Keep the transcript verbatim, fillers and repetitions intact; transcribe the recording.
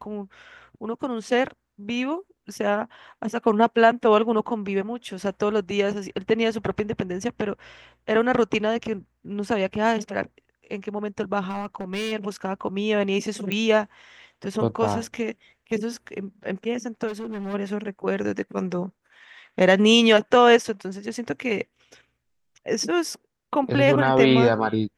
como uno con un ser vivo, o sea, hasta con una planta o algo, uno convive mucho, o sea, todos los días, así, él tenía su propia independencia, pero era una rutina de que no sabía qué ah, esperar, en qué momento él bajaba a comer, buscaba comida, venía y se subía, entonces son Total. cosas que, que esos, que em- empiezan todas esas memorias, esos recuerdos de cuando era niño, todo eso, entonces yo siento que eso es Eso es complejo el una tema. vida, Mari.